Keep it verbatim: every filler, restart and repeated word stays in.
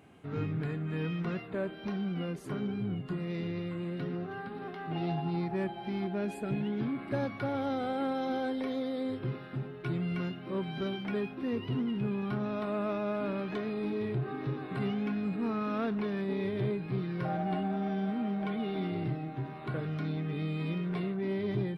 මනමටත් වසන්තේ මිහිරති වසන්ත කාලේ කිම ඔබ මෙතෙක් නොආවේ ගින්හානයේ ගිලන්වී කනිවේ නිවේ